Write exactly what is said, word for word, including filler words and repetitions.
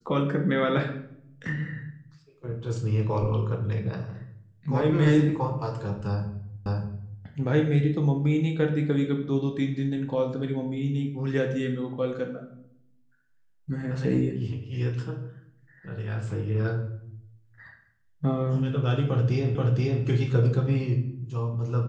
Call करने वाला। किसी को इंटरेस्ट नहीं है कॉल वॉल करने का। कॉल भाई पे मैं वैसे भी कौन बात करता है। भाई मेरी तो मम्मी ही नहीं करती, कभी कभी दो दो तीन तीन दिन कॉल तो मेरी मम्मी ही नहीं, भूल जाती है मेरे को कॉल करना। मैं अरे सही है। ये ये तो, अरे यार सही है यार। हाँ। हमें तो गाली पड़ती है क्योंकि कभी कभी जॉब मतलब